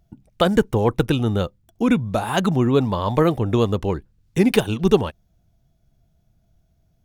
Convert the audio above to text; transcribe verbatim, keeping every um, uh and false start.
തന്റെ തോട്ടത്തിൽ നിന്ന് ഒരു ബാഗ് മുഴുവൻ മാമ്പഴം കൊണ്ടുവന്നപ്പോൾ എനിക്ക് അത്ഭുതമായി.